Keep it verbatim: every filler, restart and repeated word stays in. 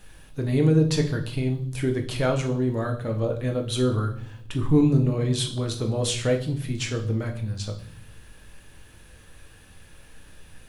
The name of the ticker came through the casual remark of a, an observer to whom the noise was the most striking feature of the mechanism.